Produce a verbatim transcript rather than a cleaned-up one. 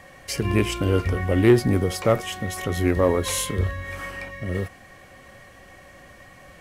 Сердечная эта болезнь, недостаточность развивалась